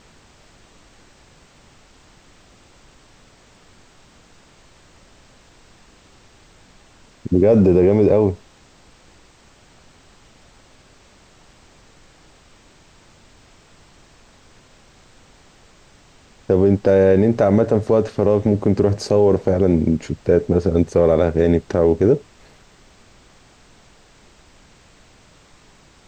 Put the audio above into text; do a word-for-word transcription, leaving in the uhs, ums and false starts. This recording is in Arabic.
بجد ده جامد قوي. طب انت يعني انت عامة في وقت فراغك ممكن تروح تصور فعلا شوتات مثلا، تصور على اغاني بتاع وكده؟